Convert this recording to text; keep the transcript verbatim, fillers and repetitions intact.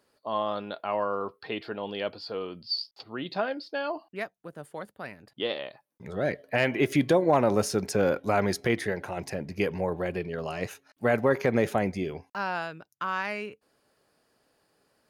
on our patron-only episodes three times now. Yep, with a fourth planned. Yeah. Right. And if you don't want to listen to Lammy's Patreon content to get more Red in your life, Red, where can they find you? Um, I